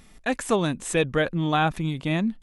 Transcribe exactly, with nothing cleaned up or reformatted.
"Excellent," said Breton, laughing again.